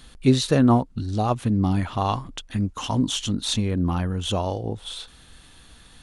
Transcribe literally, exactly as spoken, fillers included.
Is there not love in my heart and constancy in my resolves?